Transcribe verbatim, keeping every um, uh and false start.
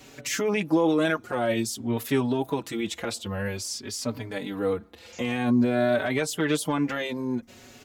A truly global enterprise will feel local to each customer is, is something that you wrote. And uh, I guess we're just wondering,